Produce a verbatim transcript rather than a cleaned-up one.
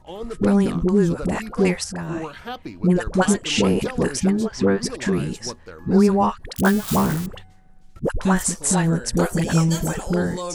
On the brilliant blue of that clear sky, in the pleasant shade of those endless rows of trees, we walked unharmed. The placid silence broken only by birds.